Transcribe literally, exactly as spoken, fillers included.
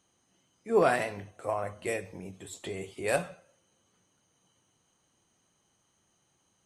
You ain't gonna get me to stay here.